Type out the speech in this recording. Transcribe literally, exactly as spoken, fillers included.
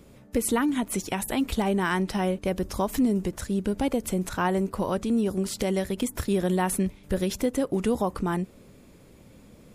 Bislang hat sich erst ein kleiner Anteil der betroffenen Betriebe bei der zentralen Koordinierungsstelle registrieren lassen, berichtete Udo Rockmann.